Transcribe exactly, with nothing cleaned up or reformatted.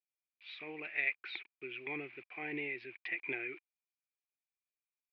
Solar X was one of the pioneers of techno